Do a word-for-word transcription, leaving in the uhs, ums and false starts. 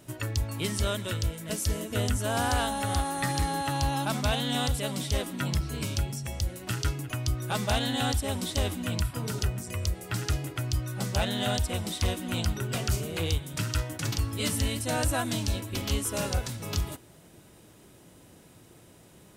inzondo yena sebenzanga hambani niyothenga ushef ningidlise hambani niyothenga ushef ningifuze hambani niyothenga ushef ningibulaleni izitha zami ngiphilisa kakhulu